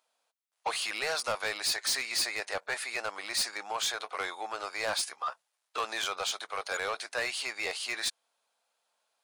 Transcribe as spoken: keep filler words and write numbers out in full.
Ο Χιλέας Νταβέλης εξήγησε γιατί απέφυγε να μιλήσει δημόσια το προηγούμενο διάστημα, τονίζοντας ότι προτεραιότητα είχε η διαχείριση